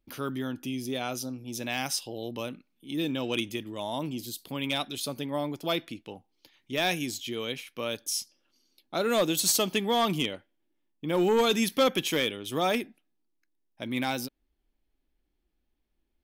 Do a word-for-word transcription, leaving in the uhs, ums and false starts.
Curb Your Enthusiasm. He's an asshole, but he didn't know what he did wrong. He's just pointing out there's something wrong with white people. Yeah, he's Jewish, but I don't know, there's just something wrong here. You know, who are these perpetrators, right? I mean, as